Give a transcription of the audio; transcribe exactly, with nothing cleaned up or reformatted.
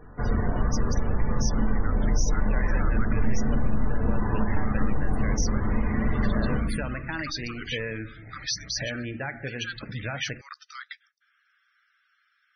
So mechanically, uh, um, doctor is